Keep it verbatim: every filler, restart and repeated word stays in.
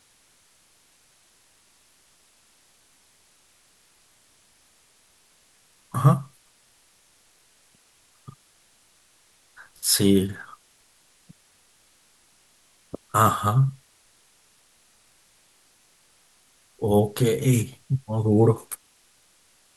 Ajá. Sí, ajá. Ok, no duro.